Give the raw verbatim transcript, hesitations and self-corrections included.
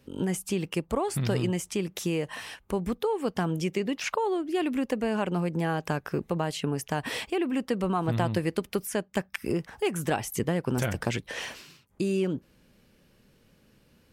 настільки просто угу. і настільки побутово, там діти йдуть в школу, я люблю тебе, гарного дня, так, побачимось, та я люблю тебе, мама, угу. татові. Тобто це так, як здрасті, да, як у нас так, так кажуть. І